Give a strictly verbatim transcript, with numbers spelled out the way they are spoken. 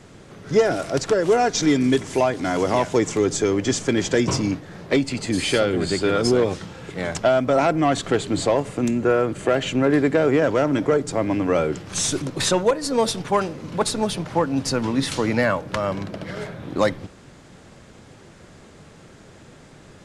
Yeah, it's great. We're actually in mid-flight now. We're halfway yeah. through a tour. We just finished eighty, eighty-two shows. Ridiculous. Uh, yeah. um, but I had a nice Christmas off and uh, fresh and ready to go. Yeah, we're having a great time on the road. So, so what is the most important? What's the most important uh, release for you now? Um, like.